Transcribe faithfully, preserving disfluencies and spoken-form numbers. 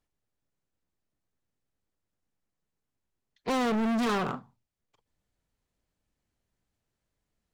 어, 뭔지 알아.